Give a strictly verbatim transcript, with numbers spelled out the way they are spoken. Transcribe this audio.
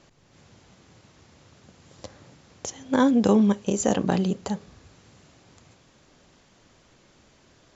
цена дома из арболита